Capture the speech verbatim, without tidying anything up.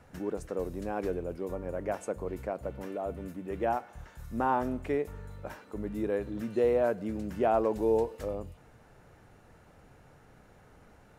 figura straordinaria della giovane ragazza coricata con l'album di Degas, ma anche, come dire, l'idea di un dialogo eh,